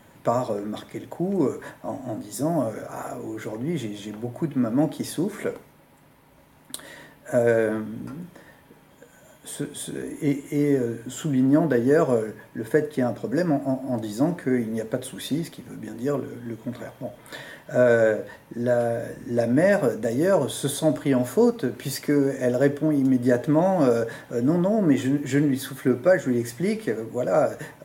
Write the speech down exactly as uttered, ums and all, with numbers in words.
par euh, marquer le coup euh, en, en disant euh, « Ah, aujourd'hui, j'ai, j'ai beaucoup de mamans qui soufflent. Euh, » Ce, ce, et, et euh, soulignant d'ailleurs euh, le fait qu'il y a un problème en, en, en disant qu'il n'y a pas de souci, ce qui veut bien dire le, le contraire. Bon. Euh, la, la mère d'ailleurs se sent pris en faute puisqu'elle répond immédiatement euh, euh, non, non, mais je, je ne lui souffle pas, je lui explique, euh, voilà.